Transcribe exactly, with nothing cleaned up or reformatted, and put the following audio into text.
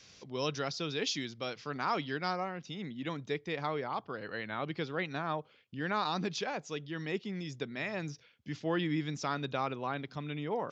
we'll address those issues. But for now, you're not on our team. You don't dictate how we operate right now, because right now you're not on the Jets. Like, you're making these demands before you even sign the dotted line to come to New York.